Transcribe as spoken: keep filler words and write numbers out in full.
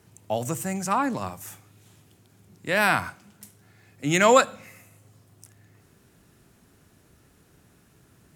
all the things I love. Yeah. And you know what?